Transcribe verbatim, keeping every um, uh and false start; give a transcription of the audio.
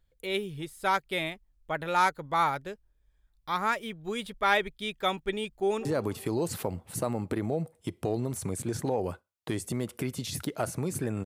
एहि हिस्साकेँ पढ़लाक बाद, अहाँ ई बुझि पायब कि कंपनी कोन। Нельзя быть философом в самом прямом и полном смысле слова, то есть иметь критически осмысленный